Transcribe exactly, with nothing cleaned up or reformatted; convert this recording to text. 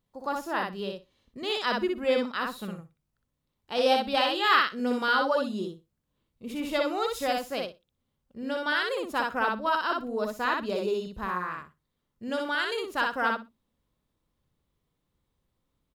kokosrade ne abibrem asono eye biaya noma wo ye nhwehwemu kyerɛ sɛ noma ne ntakrabo abu wɔ saa biaya yi pa noma ne ntakrabo